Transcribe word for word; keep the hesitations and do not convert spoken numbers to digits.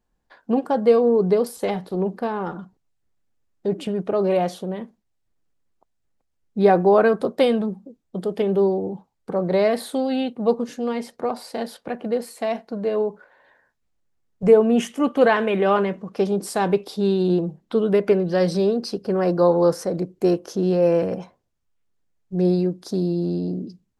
Nunca deu, deu certo, nunca eu tive progresso, né? E agora eu tô tendo, eu tô tendo progresso e vou continuar esse processo para que dê certo, de eu, de eu me estruturar melhor, né? Porque a gente sabe que tudo depende da gente, que não é igual ao C L T, que é meio que